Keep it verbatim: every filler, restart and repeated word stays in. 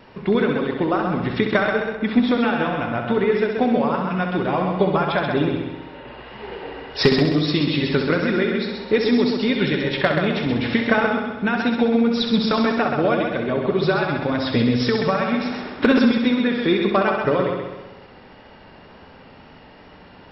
estrutura molecular modificada e funcionarão na natureza como arma natural no combate à dengue. Segundo os cientistas brasileiros, esse mosquito geneticamente modificado nascem com uma disfunção metabólica e, ao cruzarem com as fêmeas selvagens, transmitem o defeito para a prole.